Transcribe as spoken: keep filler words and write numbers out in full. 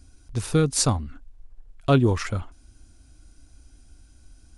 The third son, Alyosha.